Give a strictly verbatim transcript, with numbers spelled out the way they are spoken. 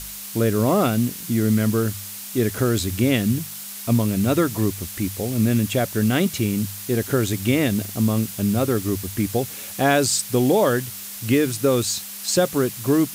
Later on, you remember, it occurs again among another group of people, and then in chapter nineteen, it occurs again among another group of people as the Lord gives those separate group